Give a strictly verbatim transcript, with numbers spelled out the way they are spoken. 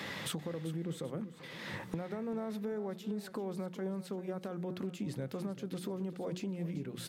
suchoroby wirusowe, nadano nazwę łacińską oznaczającą jad albo truciznę, to znaczy dosłownie po łacinie wirus.